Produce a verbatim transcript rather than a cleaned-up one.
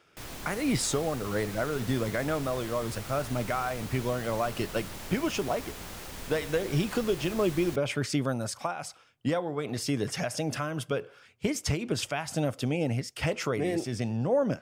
I think he's so underrated. I really do. Like, I know Melo, you're always like, oh, that's my guy, and people aren't going to like it. Like, people should like it. They, they, he could legitimately be the best receiver in this class. Yeah, we're waiting to see the testing times, but his tape is fast enough to me, and his catch rate is, is enormous.